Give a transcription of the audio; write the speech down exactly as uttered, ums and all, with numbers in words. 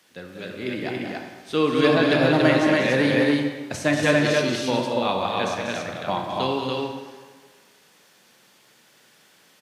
the rural area. So rural development is very, very essential issue for our health sector. So,